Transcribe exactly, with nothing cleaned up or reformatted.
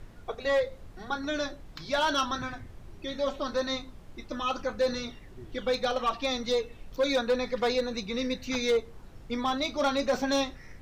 अगले मनन या ना मनन। कई दोस्त होंदे ने इतमाद करते हैं कि भाई गल वाकई इंजे, कोई होंदे ने कि भाई इन्हां दी गिणी मिथी हुई है। ईमानी कुरानी दसने